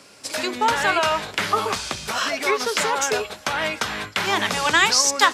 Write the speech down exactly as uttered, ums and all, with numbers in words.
You posalo. Oh, you're so sexy. Yeah, and I mean, when I stuff